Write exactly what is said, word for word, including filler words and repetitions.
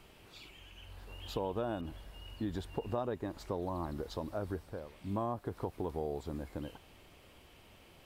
So then you just put that against the line that's on every pillar, mark a couple of holes in it, in it.